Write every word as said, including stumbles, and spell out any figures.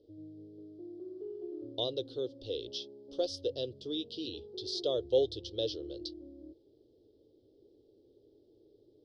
On the curve page, press the M three key to start voltage measurement.